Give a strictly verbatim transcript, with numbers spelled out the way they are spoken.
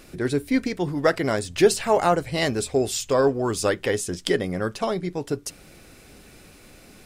There's a few people who recognize just how out of hand this whole Star Wars zeitgeist is getting and are telling people to... T